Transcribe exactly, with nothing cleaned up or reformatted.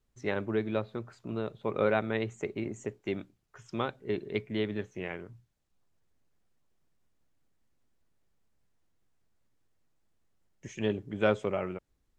Yani bu regülasyon kısmını son öğrenmeye hisse- hissettiğim kısma e, ekleyebilirsin yani. Düşünelim. Güzel soru harbiden.